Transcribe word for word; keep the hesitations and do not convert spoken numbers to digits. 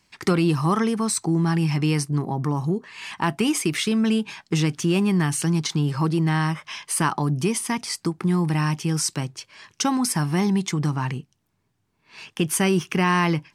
ktorí horlivo skúmali hviezdnu oblohu a tí si všimli, že tieň na slnečných hodinách sa o desať stupňov vrátil späť, čomu sa veľmi čudovali. Keď sa ich kráľ